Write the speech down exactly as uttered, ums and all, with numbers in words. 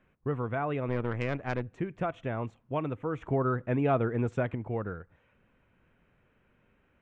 River Valley, on the other hand, added two touchdowns, one in the first quarter and the other in the second quarter.